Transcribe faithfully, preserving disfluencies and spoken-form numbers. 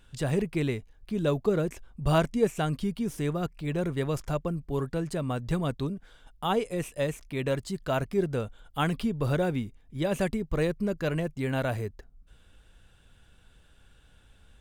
जाहीर केले की लवकरच भारतीय सांख्यिकी सेवा केडर व्यवस्थापन पोर्टलच्या माध्यमातून आयएसएस केडरची कारकीर्द आणखी बहरावी यासाठी प्रयत्न करण्यात येणार आहेत.